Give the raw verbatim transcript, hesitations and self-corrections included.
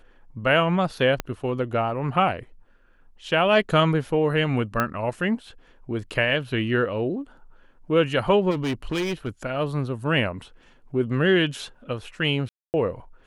bow myself before the God on high. Shall I come before him with burnt offerings, with calves a year old? Will Jehovah be pleased with thousands of rams, with myriads of streams of oil?